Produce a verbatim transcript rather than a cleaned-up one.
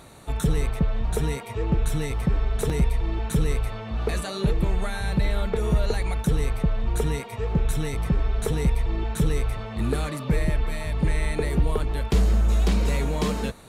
Click, click, click, click, click. As I look around, they don't do it like my click, click, click, click, click. And all these bad, bad men, they want the, they want the.